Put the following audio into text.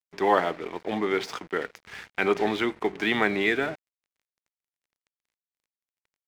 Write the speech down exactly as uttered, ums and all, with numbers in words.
doorhebben, wat onbewust gebeurt. En dat onderzoek ik op drie manieren.